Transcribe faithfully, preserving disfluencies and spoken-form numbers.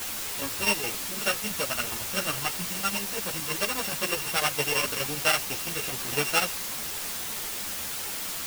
concede un ratito para conocernos más íntimamente, pues intentaremos hacerles esa batería de preguntas que siempre son curiosas